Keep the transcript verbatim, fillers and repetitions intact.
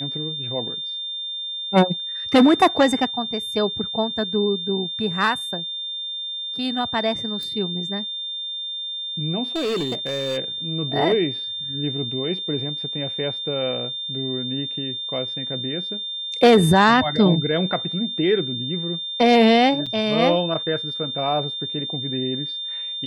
dentro de Hogwarts. É. Tem muita coisa que aconteceu por conta do, do Pirraça que não aparece nos filmes, né? Não só ele. É, no dois, é. livro dois, por exemplo, você tem a festa do Nick quase sem cabeça. Exato. Um, um, um capítulo inteiro do livro. É, eles é. vão na festa dos fantasmas porque ele convida eles.